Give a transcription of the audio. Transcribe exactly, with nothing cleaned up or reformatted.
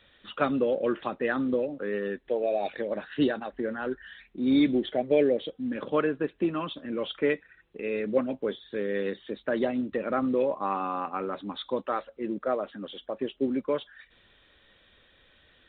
buscando, olfateando eh, toda la geografía nacional y buscando los mejores destinos en los que Eh, bueno, pues eh, se está ya integrando a, a las mascotas educadas en los espacios públicos